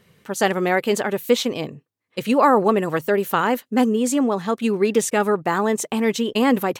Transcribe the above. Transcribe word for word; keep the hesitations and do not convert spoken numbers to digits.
percent of Americans are deficient in. If you are a woman over thirty-five, magnesium will help you rediscover balance, energy, and vitality.